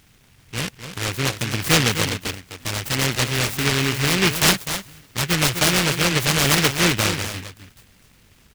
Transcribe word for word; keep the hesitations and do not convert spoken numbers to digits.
¿eh? Relaciones con Griselda, por ejemplo. Para hacer la educación así de evolucionista, más que más tarde, nosotros empezamos a hablar de vuelta.